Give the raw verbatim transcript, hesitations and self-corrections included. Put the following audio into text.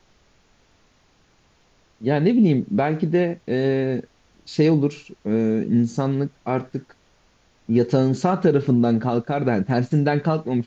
Ya ne bileyim, belki de e, şey olur, e, insanlık artık yatağın sağ tarafından kalkar da, yani tersinden kalkmamış